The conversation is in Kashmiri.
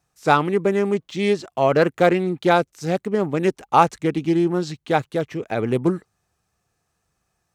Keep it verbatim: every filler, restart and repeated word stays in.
ژامنہِ بَنیمٕتۍ چیٖز آرڈر کرٕنۍ، کیٛاہ ژٕ ہٮ۪کہٕ مےٚ ونِتھ اَتھ کیٹگری منٛز کیٛاہ کیٛاہ چھُ اویلیبل۔